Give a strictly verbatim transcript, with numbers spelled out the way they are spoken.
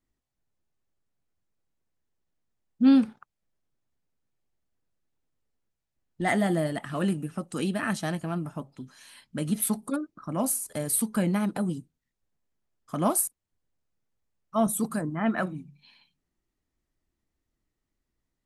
مم. لا لا لا لا، هقولك بيحطوا ايه بقى عشان انا كمان بحطه. بجيب سكر خلاص، آه، السكر الناعم قوي. خلاص. اه السكر الناعم قوي.